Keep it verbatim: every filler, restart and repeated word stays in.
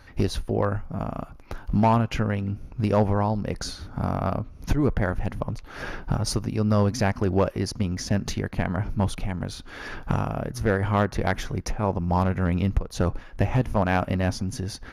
is for uh, monitoring the overall mix uh, through a pair of headphones, uh, so that you'll know exactly what is being sent to your camera. Most cameras, uh, it's very hard to actually tell the monitoring input, so the headphone out in essence is